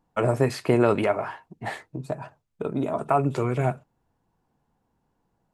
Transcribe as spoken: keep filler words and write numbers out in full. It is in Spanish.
La verdad es que lo odiaba. O sea, lo odiaba tanto, era...